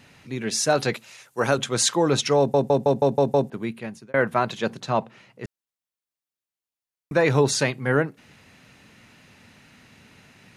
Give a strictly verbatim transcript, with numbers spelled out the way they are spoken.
Leaders Celtic were held to a scoreless draw the weekend, so their advantage at the top is they host Saint Mirren.